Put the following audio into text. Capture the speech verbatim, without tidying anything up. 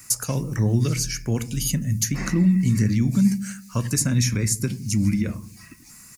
Pascal Rollers sportlichen Entwicklung in der Jugend hatte seine Schwester Julia.